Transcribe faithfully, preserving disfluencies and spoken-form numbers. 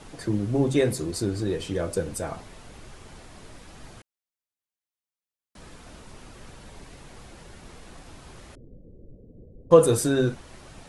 土木建筑是不是也需要证照？或者是